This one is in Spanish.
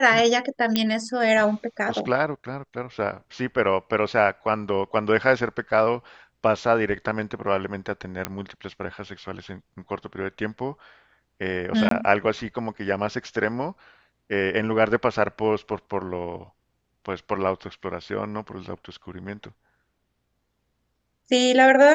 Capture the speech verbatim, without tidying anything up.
para ella que también eso era un Pues pecado. claro, claro, claro, o sea, sí, pero, pero, o sea, cuando, cuando deja de ser pecado, pasa directamente probablemente a tener múltiples parejas sexuales en un corto periodo de tiempo, eh, o sea, Mm, algo así como que ya más extremo, eh, en lugar de pasar pues, por, por lo, pues por la autoexploración, ¿no? Por el autodescubrimiento. sí, la verdad